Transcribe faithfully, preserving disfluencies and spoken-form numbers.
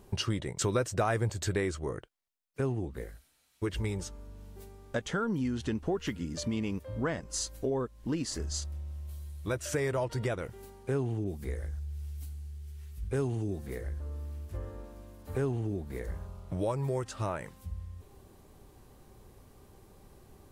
Intriguing. So let's dive into today's word, aluguer, which means a term used in Portuguese meaning rents or leases. Let's say it all together. Aluguer. Aluguer. Aluguer. One more time.